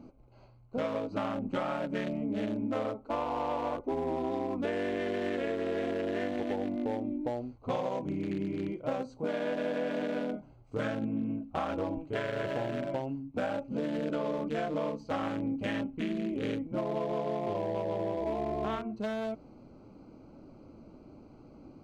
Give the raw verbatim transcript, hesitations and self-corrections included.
'cause I'm driving in the carpool lane. Call me a square friend, I don't care. That little yellow sign can't be ignored. I'm tapped.